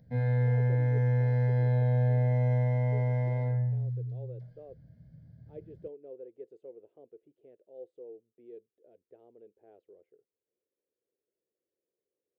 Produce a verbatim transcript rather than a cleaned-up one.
and all that stuff. I just don't know that it gets us over the hump if he can't also be a, a dominant pass rusher.